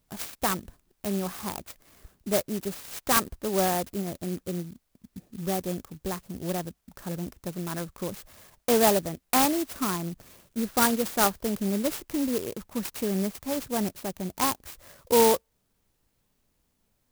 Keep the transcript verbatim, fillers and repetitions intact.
a stamp in your head, that you just stamp the word, you know, in, in red ink or black ink, whatever colour ink, doesn't matter, of course, irrelevant. Any time you find yourself thinking, and this can be, of course, true in this case, when it's like an X, or